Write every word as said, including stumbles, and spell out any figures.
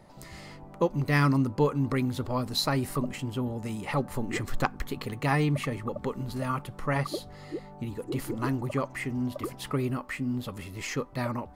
Up and down on the button brings up either save functions or the help function for that particular game. Shows you what buttons there are to press. You know, you've got different language options, different screen options, obviously the shutdown op